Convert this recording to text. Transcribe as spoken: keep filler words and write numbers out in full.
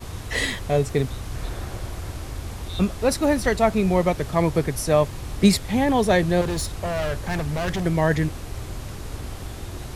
I was kidding. Um, let's go ahead and start talking more about the comic book itself. These panels I've noticed are kind of margin to margin